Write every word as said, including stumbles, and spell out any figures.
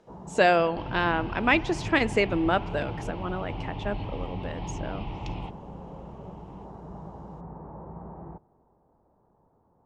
So um, I might just try and save him up though, because I want to like catch up a little bit. So.